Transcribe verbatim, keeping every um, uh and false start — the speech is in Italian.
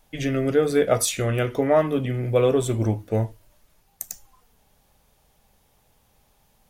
Dirige numerose azioni al comando di un valoroso gruppo.